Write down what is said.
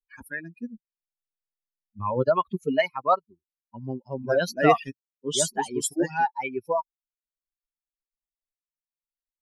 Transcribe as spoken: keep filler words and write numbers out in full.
فعلا كده. ما هو ده مكتوب في اللائحه برضه. هم هم يا اسطى يا اسطى عيفوها عيفوها